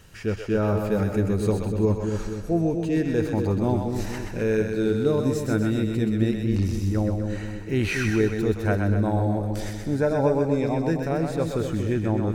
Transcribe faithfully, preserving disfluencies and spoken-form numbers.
Cherchez à faire en quelque sorte pour provoquer l'effondrement euh, de l'ordre islamique, mais ils y ont échoué totalement. Nous allons revenir en détail sur ce sujet dans notre